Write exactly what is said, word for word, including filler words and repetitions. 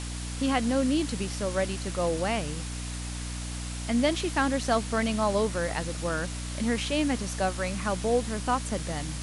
He had no need to be so ready to go away. And then she found herself burning all over, as it were, in her shame at discovering how bold her thoughts had been.